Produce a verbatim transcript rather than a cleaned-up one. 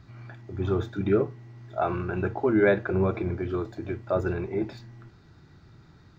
Visual Studio, um, and the code we write can work in Visual Studio two thousand eight.